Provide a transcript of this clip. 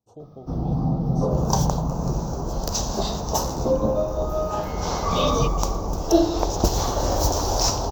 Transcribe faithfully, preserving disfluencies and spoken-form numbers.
vorprogrammiert.